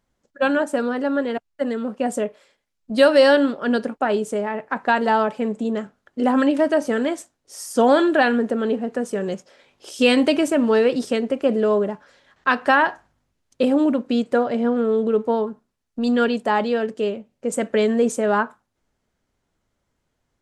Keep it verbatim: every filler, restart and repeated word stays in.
pero no hacemos de la manera que tenemos que hacer. Yo veo en, en otros países, a- acá al lado de Argentina, las manifestaciones son realmente manifestaciones. Gente que se mueve y gente que logra. Acá es un grupito, es un grupo minoritario el que, que se prende y se va.